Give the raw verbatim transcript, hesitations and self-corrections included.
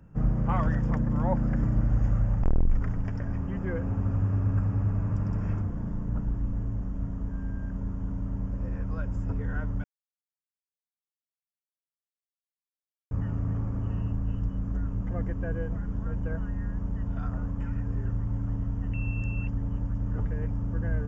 Oh, we're gonna fucking roll. You do it. And let's see here. I've been Come on, get that in right there. Okay, we're gonna